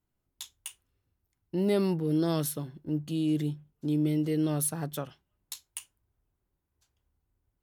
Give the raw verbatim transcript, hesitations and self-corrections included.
Nne m bụ nọọsụ nke iri n'ime ndị nọọsụ a chọrọ.